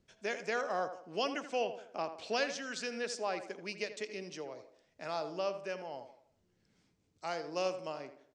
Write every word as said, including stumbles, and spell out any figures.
There, there are wonderful uh, pleasures in this life that we get to enjoy, and I love them all. I love my